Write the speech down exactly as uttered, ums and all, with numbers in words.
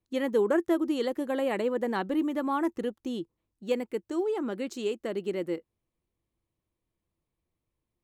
எனது உடற்தகுதி இலக்குகளை அடைவதன் அபரிமிதமான திருப்தி எனக்கு தூய மகிழ்ச்சியைத் தருகிறது.